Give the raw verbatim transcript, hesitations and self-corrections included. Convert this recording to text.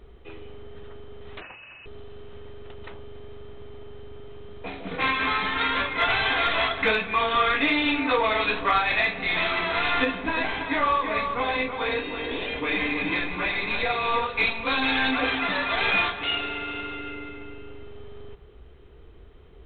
Good morning, the world is bright and new. This night you're always right with William Radio England.